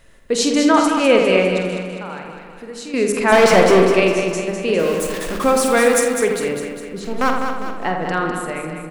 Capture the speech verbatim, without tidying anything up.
But she did not hear the angel reply, for the shoes carried her to the gate into the fields, across roads and bridges, and she was not ever dancing.